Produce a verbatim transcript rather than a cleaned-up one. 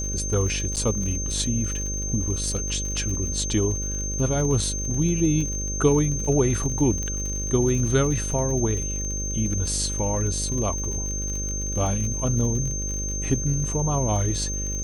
as though she had suddenly perceived we were such children still, that I was really going away for good, going very far away, even as far as Sulaco, lying unknown, hidden from our eyes,